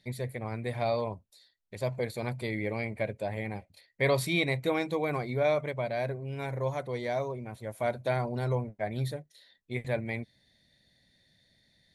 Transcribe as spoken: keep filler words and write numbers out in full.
que nos han dejado esas personas que vivieron en Cartagena. Pero sí, en este momento, bueno, iba a preparar un arroz atollado y me hacía falta una longaniza y realmente